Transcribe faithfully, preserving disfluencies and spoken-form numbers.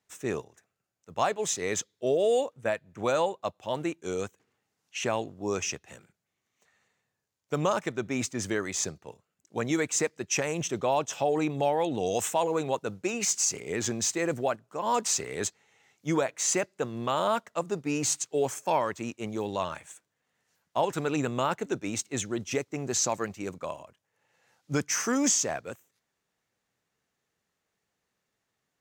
filled. The Bible says, all that dwell upon the earth shall worship him. The mark of the beast is very simple. When you accept the change to God's holy moral law, following what the beast says instead of what God says, you accept the mark of the beast's authority in your life. Ultimately, the mark of the beast is rejecting the sovereignty of God. The true Sabbath